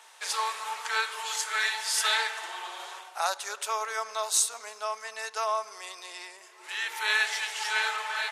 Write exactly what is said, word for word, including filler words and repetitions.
Adiutorium nostrum in nomine Domini. Vi feci celum